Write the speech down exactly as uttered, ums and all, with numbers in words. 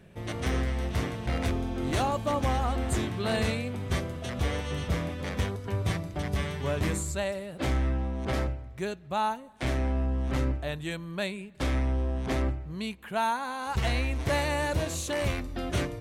You're the one to blame. Well, you said goodbye and you made me cry. Ain't that a shame?